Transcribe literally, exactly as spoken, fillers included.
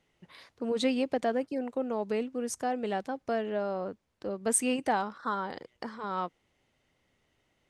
तो मुझे ये पता था कि उनको नोबेल पुरस्कार मिला था, पर अ, तो बस यही था। हाँ हाँ।